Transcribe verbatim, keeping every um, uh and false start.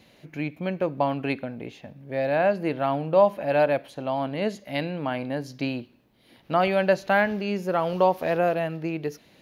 treatment of boundary condition, whereas the round off error epsilon is n minus d. Now you understand these round off error and the